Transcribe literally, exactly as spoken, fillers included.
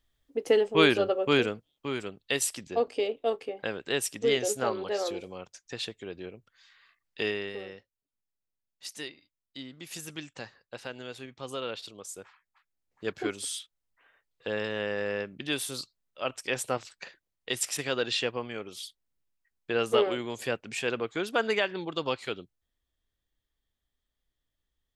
Bir telefonunuza Buyurun, da bakayım. buyurun, buyurun. Eskidi. Okay, okay. Evet, eskidi. Buyurun, Yenisini tamam, almak devam edin. istiyorum artık. Teşekkür ediyorum. Hı. Eee, işte, iii, bir fizibilite, efendime söyleyeyim, bir pazar araştırması yapıyoruz. Eee, biliyorsunuz artık esnaflık, eskisi kadar iş yapamıyoruz. Biraz daha Hı. uygun fiyatlı bir şeylere bakıyoruz. Ben de geldim burada bakıyordum.